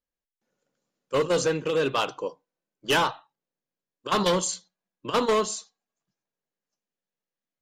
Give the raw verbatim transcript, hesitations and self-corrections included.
Todos dentro del barco. ¡Ya! ¡Vamos! ¡Vamos!